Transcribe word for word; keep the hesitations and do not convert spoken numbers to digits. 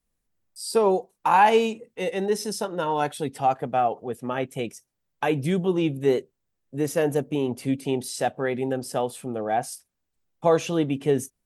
So I, and this is something I'll actually talk about with my takes. I do believe that this ends up being two teams separating themselves from the rest, partially because